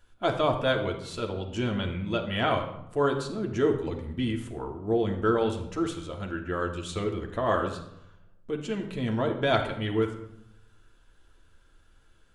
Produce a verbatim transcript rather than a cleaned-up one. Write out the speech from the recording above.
I thought that would settle Jim and let me out, for it's no joke lugging beef or rolling barrels and tierces a hundred yards or so to the cars. But Jim came right back at me with,